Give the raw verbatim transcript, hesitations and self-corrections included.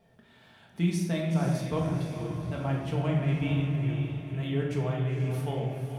These things I have spoken to you, that my joy may be in you, and that your joy may be full.